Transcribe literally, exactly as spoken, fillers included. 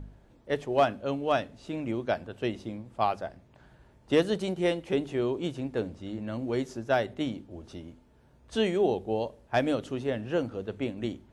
H 一 N 一 新流感的最新发展。截至今天，全球疫情等级能维持在第五级。至于我国，还没有出现任何的病例。